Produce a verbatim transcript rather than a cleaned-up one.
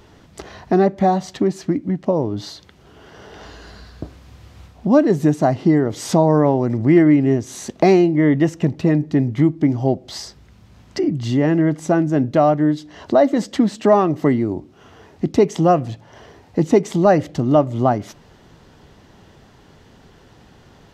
and I passed to a sweet repose. What is this I hear of sorrow and weariness, anger, discontent, and drooping hopes? Degenerate sons and daughters, life is too strong for you. It takes love. It takes life to love life.